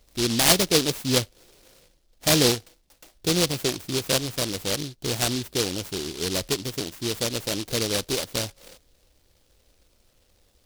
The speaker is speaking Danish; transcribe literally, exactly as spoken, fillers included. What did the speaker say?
Det er mig, der går ind og siger, hallo, den her person siger sådan og sådan og sådan, det er ham, vi skal undersøge, eller den person siger sådan og sådan, kan det være derfor.